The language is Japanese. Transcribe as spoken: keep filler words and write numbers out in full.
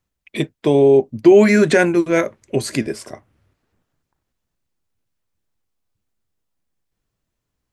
えっと、どういうジャンルがお好きですか？